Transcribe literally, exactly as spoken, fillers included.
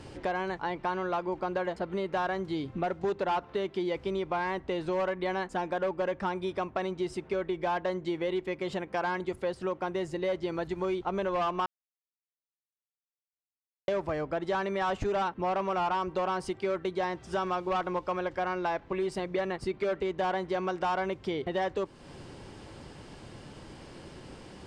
करण ऐं कानून लागू कंदड़ सभिनी इदारनि जी मरबूत राब्ते खे यकीनी बयान ते ज़ोर ॾियण सां गॾोगॾु ख़ानगी कंपनी जी सिक्योरिटी गार्डनि जी वेरिफिकेशन कराइण जो फ़ैसिलो कंदे ज़िले जे मजमूई अमन व अमान गरजानी में आशूरा मुहर्रम हराम दौरान सिक्योरिटी जा इंतजाम अॻुवाट मुकम्मल करण लाइ पुलिस ऐं ॿियनि सिक्योरिटी इदारनि जे अमलदारनि खे हिदायतूं